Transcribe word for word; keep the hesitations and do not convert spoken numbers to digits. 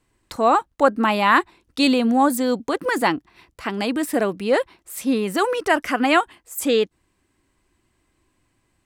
थ' पद्माया गेलेमुआव जोबोद मोजां। थांनाय बोसोराव बियो सेजौ मिटार खारनायाव से